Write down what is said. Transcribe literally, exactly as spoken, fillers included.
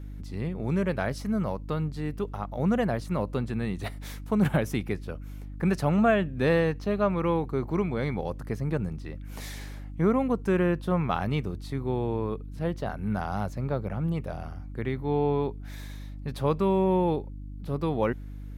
오늘의 날씨는 어떤지도 아 오늘의 날씨는 어떤지는 이제 폰으로 알 수 있겠죠. 근데 정말 내 체감으로 그 구름 모양이 뭐 어떻게 생겼는지 이런 것들을 좀 많이 놓치고 살지 않나 생각을 합니다. 그리고 저도 저도 월